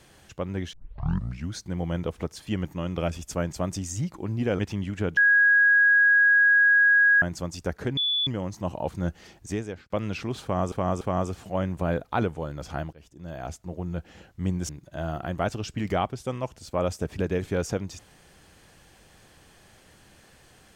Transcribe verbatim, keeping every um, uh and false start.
Spannende Geschichte. Houston im Moment auf Platz vier mit neununddreißig zweiundzwanzig. Sieg und Niederlage mit den Utah einundzwanzig. Da können wir uns noch auf eine sehr, sehr spannende Schlussphase Phase, Phase freuen, weil alle wollen das Heimrecht in der ersten Runde mindestens. Äh, ein weiteres Spiel gab es dann noch, das war das der Philadelphia seventy-sixers